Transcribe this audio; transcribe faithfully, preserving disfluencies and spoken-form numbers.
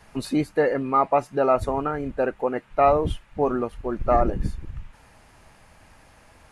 Consiste en mapas de la zona interconectados por los portales.